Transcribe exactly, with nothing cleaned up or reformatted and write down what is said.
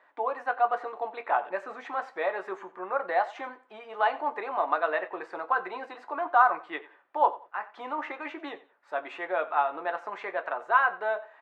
Torres acaba sendo complicado. Nessas últimas férias eu fui pro Nordeste e, e lá encontrei uma, uma galera que coleciona quadrinhos e eles comentaram que, pô, aqui não chega gibi, sabe? Chega, a numeração chega atrasada